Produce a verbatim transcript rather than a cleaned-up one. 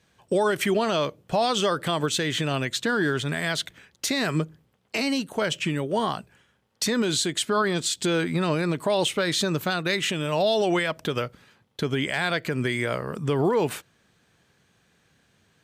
Or if you want to pause our conversation on exteriors and ask Tim any question you want, Tim is experienced, uh, you know, in the crawl space, in the foundation, and all the way up to the to the attic and the uh, the roof.